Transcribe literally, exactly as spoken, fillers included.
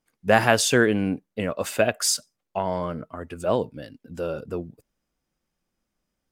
that has certain, you know, effects on our development. The the